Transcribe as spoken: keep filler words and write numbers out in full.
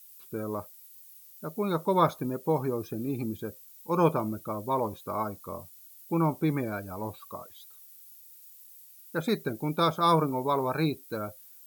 ja kuinka kovasti me pohjoisen ihmiset odotammekaan valoista aikaa, kun on pimeää ja loskaista. Ja sitten kun taas auringonvaloa riittää,